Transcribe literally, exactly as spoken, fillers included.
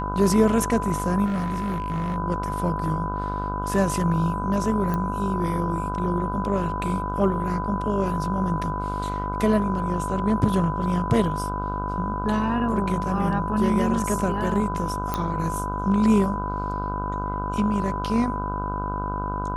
Yo he sido rescatista de animales y yo como, what the fuck, yo. O sea, si a mí me aseguran y veo y logro comprobar que, o lograba comprobar en su momento, que el animal iba a estar bien, pues yo no ponía peros. ¿sí? Claro. Porque también llegué a rescatar demasiado. perritos. Ahora es un lío. Y mira que